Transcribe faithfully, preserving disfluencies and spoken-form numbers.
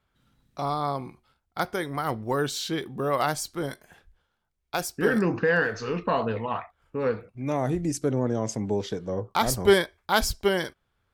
Um, I think my worst shit, bro. I spent. I spent. You're a new parent, so it was probably a lot. Go ahead. No, he be spending money on some bullshit though. I, I spent. I spent